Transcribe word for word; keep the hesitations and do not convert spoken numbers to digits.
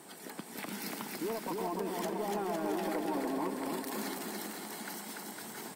ஈரப்பக்கம் வந்து சரியான ஈரப்பக்கம் இருக்கணும்.